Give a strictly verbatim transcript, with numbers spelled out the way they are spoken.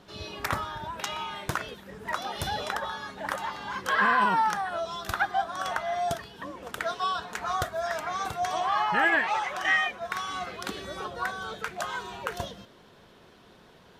Hit it!